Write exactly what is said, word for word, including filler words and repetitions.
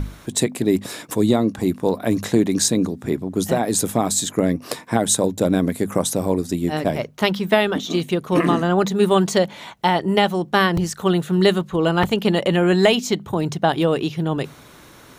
particularly for young people, including single people, because that is the fastest growing household dynamic across the whole of the U K. Okay. Thank you very much indeed for your call, Marlon. I want to move on to uh, Neville Bann, who's calling from Liverpool. And I think in a, in a related point about your economic